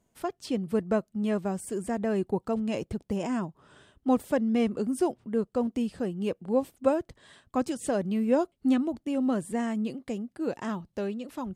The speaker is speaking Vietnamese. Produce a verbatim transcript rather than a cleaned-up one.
phát triển vượt bậc nhờ vào sự ra đời của công nghệ thực tế ảo. Một phần mềm ứng dụng được công ty khởi nghiệp Wolfbird có trụ sở New York nhắm mục tiêu mở ra những cánh cửa ảo tới những phòng